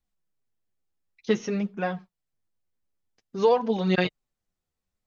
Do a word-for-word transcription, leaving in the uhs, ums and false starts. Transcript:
Kesinlikle. Zor bulunuyor.